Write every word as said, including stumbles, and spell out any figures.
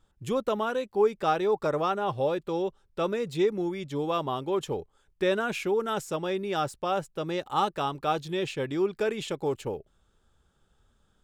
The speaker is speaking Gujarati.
જો તમારે કોઈ કાર્યો કરવાના હોય તો તમે જે મૂવી જોવા માંગો છો તેના શોના સમયની આસપાસ તમે આ કામકાજને શેડ્યૂલ કરી શકો છો.